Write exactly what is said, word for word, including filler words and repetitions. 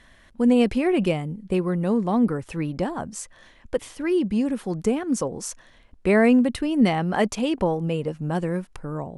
When they appeared again, they were no longer three doves, but three beautiful damsels, bearing between them a table made of mother of pearl.